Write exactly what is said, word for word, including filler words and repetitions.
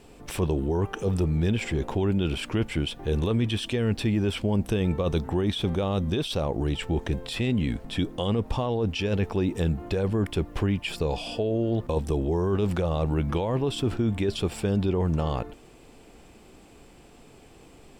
for the work of the ministry according to the scriptures. And let me just guarantee you this one thing: by the grace of God, this outreach will continue to unapologetically endeavor to preach the whole of the Word of God, regardless of who gets offended or not.